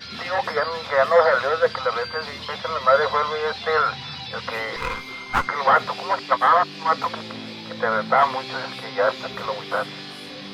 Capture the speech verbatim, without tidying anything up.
Digo que ya, que ya no salió desde que le rete y me la madre fue el güey este, el, el que, aquel vato, ¿cómo se llamaba? Un vato que, que, que te retaba mucho, es que ya hasta que lo gustaste.